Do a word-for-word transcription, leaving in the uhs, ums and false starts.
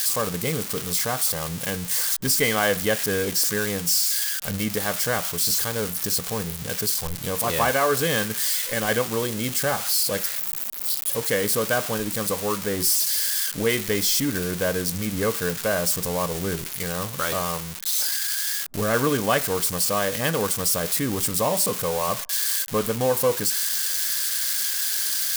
because part of the game is putting those traps down. And this game, I have yet to experience a need to have traps, which is kind of disappointing at this point. You know, if I'm yeah. five hours in and I don't really need traps, like, okay, so at that point it becomes a horde-based, wave-based shooter that is mediocre at best with a lot of loot, you know? Right. Um, where I really liked Orcs Must Die and Orcs Must Die two, which was also co-op, but the more focused...